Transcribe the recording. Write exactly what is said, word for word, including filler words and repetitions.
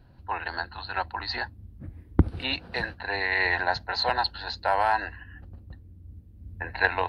por elementos de la policía. Y entre las personas pues estaban, entre los